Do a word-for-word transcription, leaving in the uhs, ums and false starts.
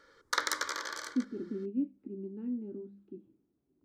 супер боевик криминальный русский